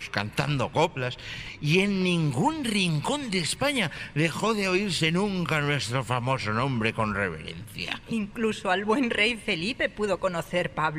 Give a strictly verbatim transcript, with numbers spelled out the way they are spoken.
cantando coplas, y en ningún rincón de España dejó de oírse nunca nuestro famoso nombre con reverencia. Incluso al buen rey Felipe pudo conocer Pablo.